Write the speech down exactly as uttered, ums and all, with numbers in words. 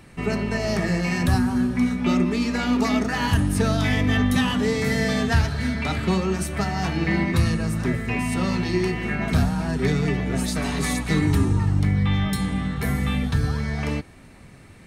Dormido borracho en el Cadillac, bajo las palmeras, dulce solitario, y no estás tú.